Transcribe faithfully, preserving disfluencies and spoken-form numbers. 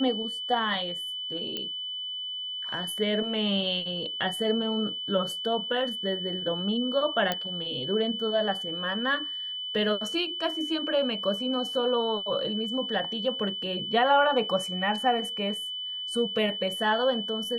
me gusta este hacerme, hacerme un, los toppers desde el domingo para que me duren toda la semana. Pero sí, casi siempre me cocino solo el mismo platillo porque ya a la hora de cocinar sabes que es súper pesado, entonces